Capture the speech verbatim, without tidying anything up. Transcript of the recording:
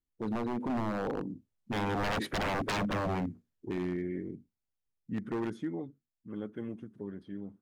pues más bien como eh, más experimental también. Eh, y progresivo, me late mucho el progresivo.